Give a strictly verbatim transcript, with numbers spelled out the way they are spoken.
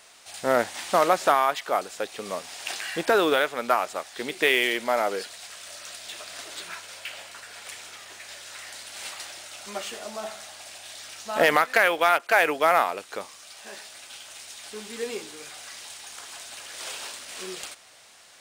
Eh, no, là sta a scala, sta chiunando. Mi sta il telefono andava, sa, che mi te manabe. Eh, ma qua è un canale, qua. Eh, non vi niente.